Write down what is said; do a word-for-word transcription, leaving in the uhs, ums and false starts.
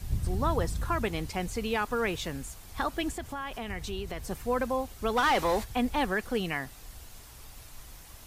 lowest carbon intensity operations, helping supply energy that's affordable, reliable, and ever cleaner.